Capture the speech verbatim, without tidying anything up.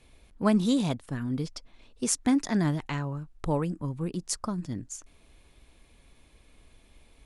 When he had found it, he spent another hour poring over its contents.